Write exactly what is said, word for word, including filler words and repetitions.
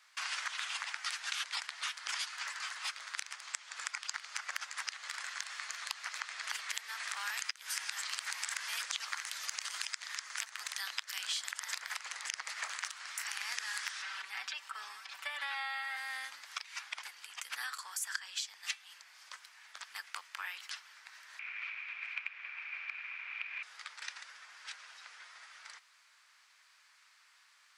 Dito na part yung sinabi ko medyo papuntang kay Chanel. Kaya lang, minadya ko, taran! Nandito na ako sa kaisya namin. Nagpa-park.